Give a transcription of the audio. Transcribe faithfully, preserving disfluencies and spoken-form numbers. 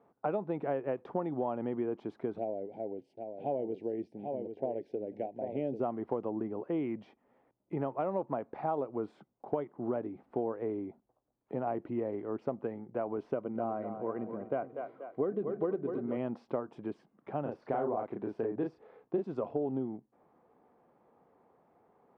I don't think I, at twenty-one, and maybe that's just because how I, how, was, how, I, how I was raised and how I was the products that I got my hands on before the legal age, you know, I don't know if my palate was quite ready for a an I P A or something that was seven nine or anything like that. Where did where did the demand start to just kind of skyrocket to say this this is a whole new